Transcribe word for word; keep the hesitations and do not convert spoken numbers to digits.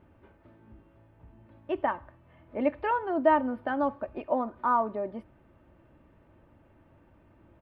Итак, электронная ударная установка Ion Audio